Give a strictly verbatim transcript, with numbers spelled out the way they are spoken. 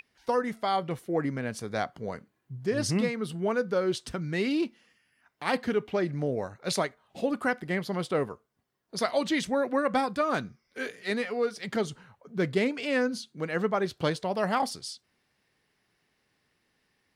thirty-five to forty minutes at that point. This mm-hmm. game is one of those, to me, I could have played more. It's like, holy crap, the game's almost over. It's like, oh, geez, we're, we're about done. And it was because the game ends when everybody's placed all their houses.